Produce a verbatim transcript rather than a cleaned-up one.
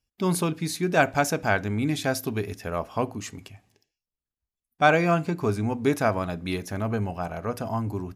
دون سولپیسیو در پس پرده می نشست و به اعترافها گوش می کرد. برای آنکه کوزیمو بتواند بی‌اعتنا به مقررات آن گروه